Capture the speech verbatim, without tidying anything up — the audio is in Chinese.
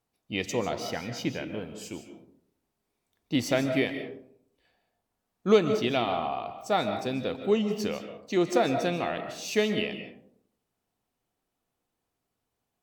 也做了详细的论述。第三卷论及了战争的规则，就战争而宣言。